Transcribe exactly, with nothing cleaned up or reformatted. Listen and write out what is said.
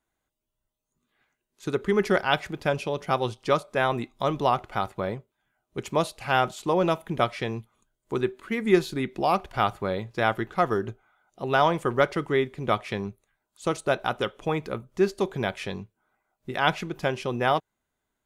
So the premature action potential travels just down the unblocked pathway, which must have slow enough conduction for the previously blocked pathway to have recovered, allowing for retrograde conduction such that at their point of distal connection, the action potential now